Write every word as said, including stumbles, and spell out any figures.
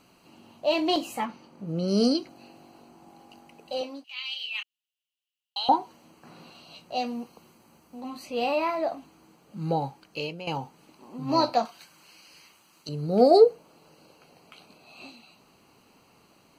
E mesa. Mi. E Micaela. O. E considerado. Mo. M O. Moto. Y mu.